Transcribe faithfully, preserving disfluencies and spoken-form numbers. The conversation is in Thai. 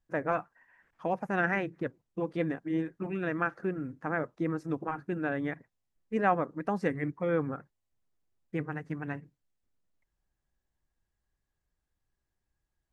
แต่ก็เขาก็พัฒนาให้เก็บตัวเกมเนี่ยมีลูกเล่นอะไรมากขึ้นทำให้แบบเกมมันสนุกมากขึ้นอะไรเงี้ยที่เราแบบไม่ต้องเสียเงินเพิ่มอ่ะเกมอะไรเกมอะไร